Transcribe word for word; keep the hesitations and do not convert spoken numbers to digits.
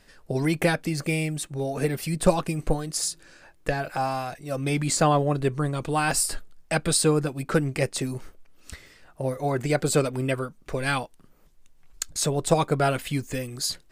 We'll recap these games. We'll hit a few talking points that, uh, you know, maybe some I wanted to bring up last episode that we couldn't get to, or, or the episode that we never put out. So we'll talk about a few things.